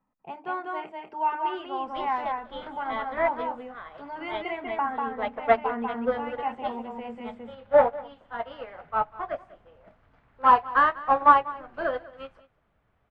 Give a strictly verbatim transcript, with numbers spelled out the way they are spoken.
Entonces, tu amigo, o sea, tú, bueno, tu novio, tu novio entra en pánico, entra en pánico, no sabe qué hacer, como que se, se, se, oh, he's not here, but policy there. Like, I'm unlike the book, which